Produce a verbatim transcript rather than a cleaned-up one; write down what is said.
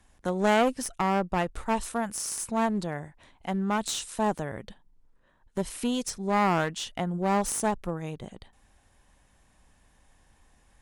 The legs are by preference slender and much feathered, the feet large and well separated.